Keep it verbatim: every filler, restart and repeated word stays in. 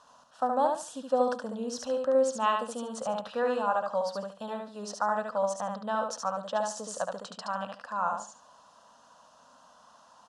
For months he filled the newspapers, magazines, and periodicals with interviews, articles, and notes on the justice of the Teutonic cause.